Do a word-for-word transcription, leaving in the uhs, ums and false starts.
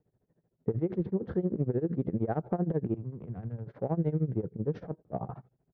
Wer wirklich nur trinken will, geht in Japan dagegen in eine vornehm wirkende Stadtbar.